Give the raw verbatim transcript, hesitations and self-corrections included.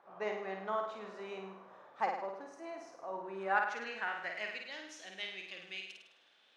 then we're not using hypothesis, or we actually have the evidence, and then we can make